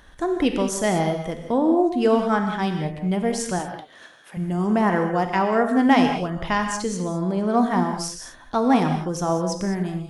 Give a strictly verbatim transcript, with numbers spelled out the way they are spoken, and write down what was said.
Some people said that old Johann Heinrich never slept, for no matter what hour of the night one passed his lonely little house, a lamp was always burning.